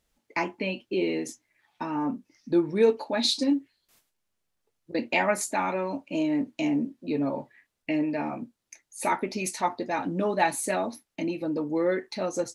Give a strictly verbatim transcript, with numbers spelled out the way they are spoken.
I think is um, the real question when Aristotle and, and you know, and um, Socrates talked about know thyself, and even the word tells us